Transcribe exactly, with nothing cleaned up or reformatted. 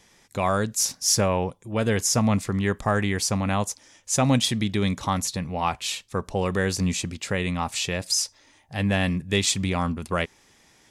guards. So whether it's someone from your party or someone else, someone should be doing constant watch for polar bears, and you should be trading off shifts. And then they should be armed with rifles.